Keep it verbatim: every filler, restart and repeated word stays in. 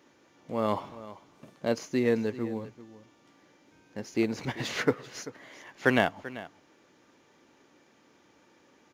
Well, that's the end, everyone. That's the end of Smash Bros. For now. For now.